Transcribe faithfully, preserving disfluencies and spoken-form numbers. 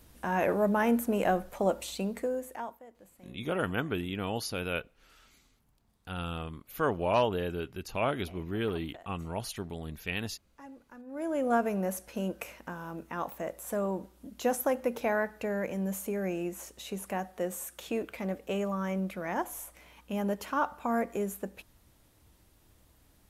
Uh, it reminds me of Polipshenko's outfit. The same. You got to remember, you know, also that um, for a while there, the, the Tigers were really unrosterable in fantasy. I'm I'm really loving this pink um, outfit. So just like the character in the series, she's got this cute kind of A-line dress, and the top part is the